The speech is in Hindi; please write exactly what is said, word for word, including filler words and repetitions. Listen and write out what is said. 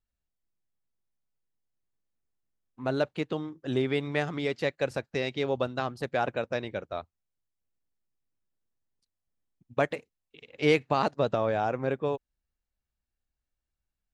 मतलब कि तुम लिव इन में हम ये चेक कर सकते हैं कि वो बंदा हमसे प्यार करता है नहीं करता। बट एक बात बताओ यार मेरे को।